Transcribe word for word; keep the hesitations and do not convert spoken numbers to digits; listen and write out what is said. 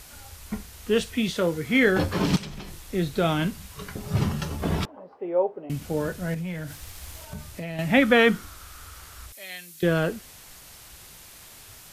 This piece over here is done. That's the opening for it right here. And hey, babe. And uh,